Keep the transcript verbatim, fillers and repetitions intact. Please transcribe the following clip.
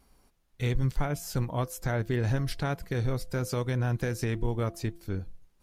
Ebenfalls zum Ortsteil Wilhelmstadt gehört der sogenannte Seeburger Zipfel.